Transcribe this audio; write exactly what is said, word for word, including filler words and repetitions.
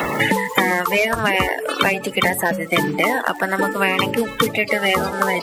വേഗം വഴറ്റിക്കിടാൻ സാധ്യതയുണ്ട്. അപ്പം നമുക്ക് വേണമെങ്കിൽ ഉപ്പിട്ടിട്ട് വേഗം ഒന്ന്